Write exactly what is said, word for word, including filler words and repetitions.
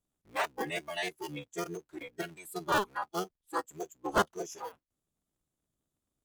ਮੈਂ ਬਣੇ ਬਣਾਏ ਫਰਨੀਚਰ ਨੂੰ ਖਰੀਦਣ ਦੀ ਸੰਭਾਵਨਾ ਤੋਂ ਸੱਚਮੁੱਚ ਬਹੁਤ ਖੁਸ਼ ਹਾਂ।